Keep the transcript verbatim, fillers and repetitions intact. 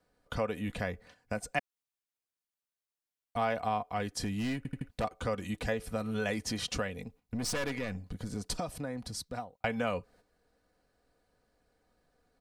co dot U K. That's I R I T U dot co dot U K for the latest training. Let me say it again because it's a tough name to spell. I know.